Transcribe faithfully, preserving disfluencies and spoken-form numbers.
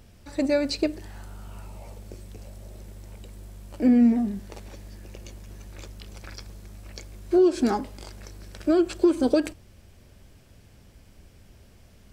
Девочки. М-м-м. Вкусно. Ну, вкусно. Хоть